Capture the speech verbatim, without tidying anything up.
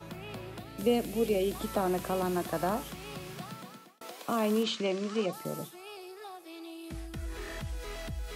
Ve buraya iki tane kalana kadar aynı işlemimizi yapıyoruz.